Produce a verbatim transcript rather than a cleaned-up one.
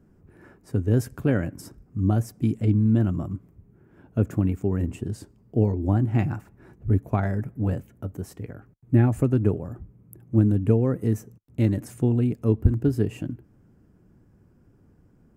So this clearance must be a minimum of twenty-four inches, or one half the required width of the stair. Now for the door. When the door is in its fully open position,